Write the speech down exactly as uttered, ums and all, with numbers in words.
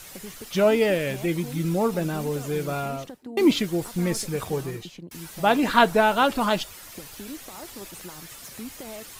جای دیوید گیلمور بنوازه و نمیشه گفت مثل خودش، ولی حداقل تا هشت